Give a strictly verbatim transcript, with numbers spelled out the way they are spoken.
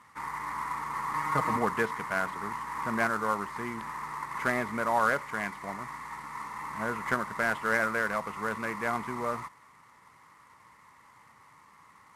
A couple more disc capacitors. Come down here to our receive transmit R F transformer. There's a trimmer capacitor added there to help us resonate down to uh,